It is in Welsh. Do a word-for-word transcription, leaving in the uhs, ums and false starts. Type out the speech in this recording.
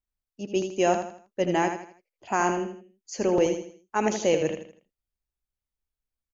i beidio, bynnag, rhan, trwy, am y llyfr.